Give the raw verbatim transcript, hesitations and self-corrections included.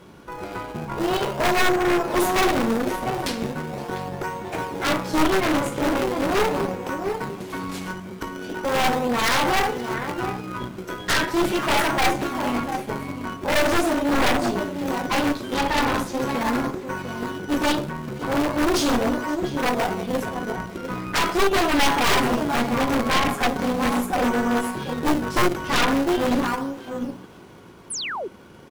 E o estranho, aqui na musculatura ficou alinhada, aqui ficou essa parte do corpo. Hoje esse brinquedinho, a gente tem a palestra entrando e tem um, um giro. Aqui tem uma frase, tem várias coisinhas, coisas, e que calma, calma.